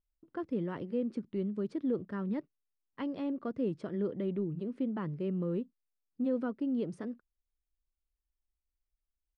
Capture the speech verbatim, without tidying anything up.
Các thể loại game trực tuyến với chất lượng cao nhất. Anh em có thể chọn lựa đầy đủ những phiên bản game mới. Nhờ vào kinh nghiệm sẵn